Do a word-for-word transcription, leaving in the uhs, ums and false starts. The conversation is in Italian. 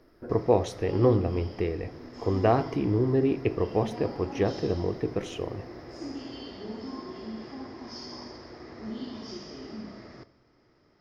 Proposte, non lamentele, con dati, numeri e proposte appoggiate da molte persone.